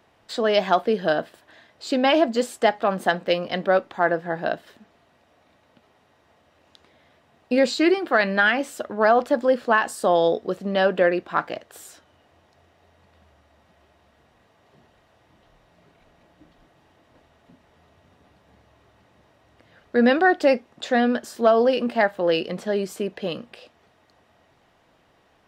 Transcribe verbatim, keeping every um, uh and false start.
Actually a healthy hoof. She may have just stepped on something and broke part of her hoof. You're shooting for a nice, relatively flat sole with no dirty pockets. Remember to trim slowly and carefully until you see pink.